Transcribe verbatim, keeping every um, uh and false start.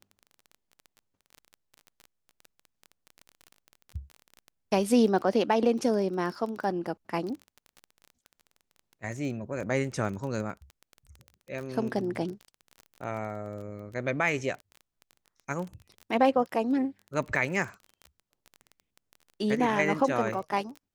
Cái gì mà có thể bay lên trời mà không cần gập cánh? Cái gì mà có thể bay lên trời mà không cần ạ? Em Không cần cánh. uh, cái máy bay chị ạ. À không, Máy bay có cánh mà. Gập cánh à? Ý là nó không trời. cần có cánh.